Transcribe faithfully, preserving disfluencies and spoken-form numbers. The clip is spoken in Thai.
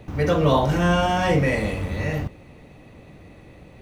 ไม่ต้องร้องไห้แหม